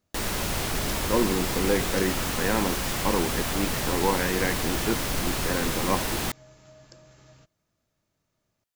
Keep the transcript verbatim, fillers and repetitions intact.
Solvunud kolleeg päris sai Jaanalt aru, et miks ta kohe ei rääkinud tõtt ning perel ta lahkus.